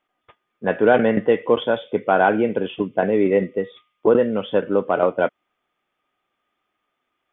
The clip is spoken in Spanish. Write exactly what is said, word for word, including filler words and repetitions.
Naturalmente, cosas que para alguien resultan evidentes pueden no serlo para otra persona.